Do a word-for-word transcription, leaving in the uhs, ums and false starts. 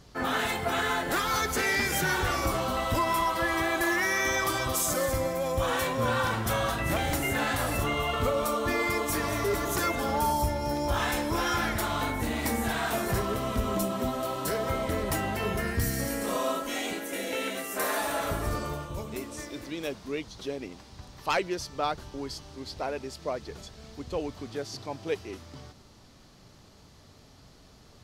A great journey. Five years back, we, we started this project. We thought we could just complete it.